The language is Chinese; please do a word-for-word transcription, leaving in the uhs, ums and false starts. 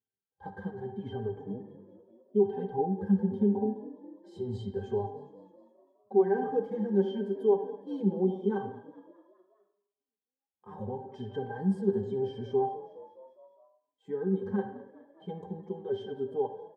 他看看地上的图，又抬头看看天空，欣喜地说：“果然和天上的狮子座一模一样。”阿黄指着蓝色的晶石说：“雪儿，你看，天空中的狮子座